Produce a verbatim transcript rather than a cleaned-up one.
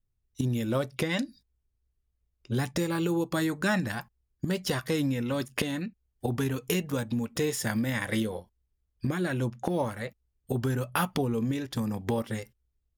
I nge loc ken latelo lobo pa Uganda me cakke i nge loc ken obedo Edward Mutesa me aryo ma lalub kore obedo Apollo Milton Obote.